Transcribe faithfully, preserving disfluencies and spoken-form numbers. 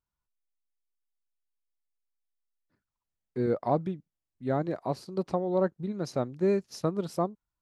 Ee, abi yani aslında tam olarak bilmesem de sanırsam